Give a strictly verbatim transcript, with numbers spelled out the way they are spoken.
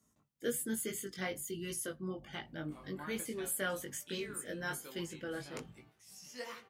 This necessitates the use of more platinum, increasing the cell's expense and thus feasibility.